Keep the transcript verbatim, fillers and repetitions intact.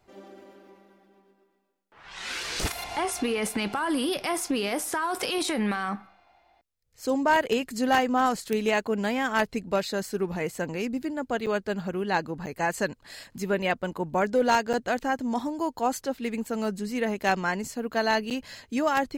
SBS Nepali SBS south एशियनमा सोमबार एक जुलाईमा अस्ट्रेलियाको नयाँ आर्थिक वर्ष शुरू भएसँगै विभिन्न परिवर्तनहरू लागू भएका छन्। जीवनयापनको बढ्दो लागत अर्थात महँगो कस्ट अफ लिभिङसँग जुझिरहेका मानिसहरूका लागि यो आर्थिक